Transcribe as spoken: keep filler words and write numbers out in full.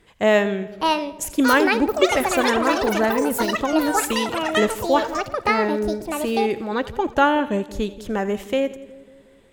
Euh, euh, ce qui m'aide beaucoup, beaucoup personnellement pour gérer mes symptômes, c'est le froid. Euh, c'est mon acupuncteur euh, qui, qui m'avait fait